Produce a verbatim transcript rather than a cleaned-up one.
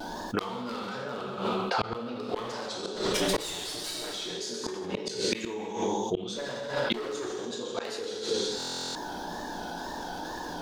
然后呢，呃，他说那个观察者其实是在选择不同的颜色，比如说红色的，有的时候红色、白色是。